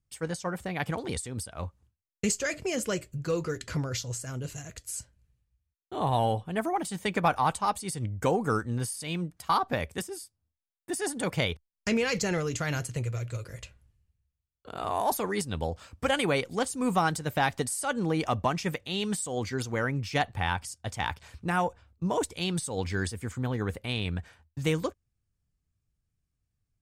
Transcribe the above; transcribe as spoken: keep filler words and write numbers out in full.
for this sort of thing? I can only assume so. They strike me as like Go-Gurt commercial sound effects. Oh, I never wanted to think about autopsies and Go-Gurt in the same topic. This is, this isn't okay. I mean, I generally try not to think about Go-Gurt. Uh, also reasonable. But anyway, let's move on to the fact that suddenly a bunch of AIM soldiers wearing jetpacks attack. Now, most AIM soldiers, if you're familiar with AIM, they look